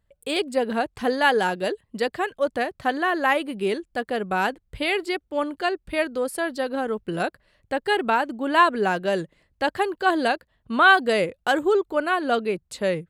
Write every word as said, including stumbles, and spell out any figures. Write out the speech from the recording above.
एक जगह थल्ला लागल, जखन ओतय थल्ला लागि गेल तकर बाद फेर जे पोनकल फेर दोसर जगह रोपलक तकर बाद गुलाब लागल, तखन कहलक माँ गय अड़हुल कोना लगैत छै।